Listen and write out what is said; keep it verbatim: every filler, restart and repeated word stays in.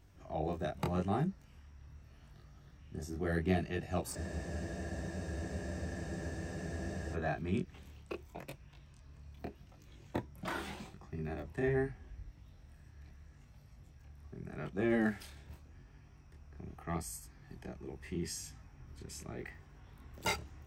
all of that bloodline. This is where, again, it helps for that meat. Clean that up there. Clean that up there. Come across, hit that little piece, just like